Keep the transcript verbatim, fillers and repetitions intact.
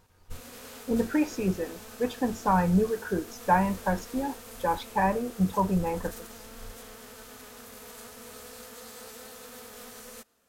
In the pre-season, Richmond signed new recruits Diane Prestia, Josh Caddy, and Toby Nankervis.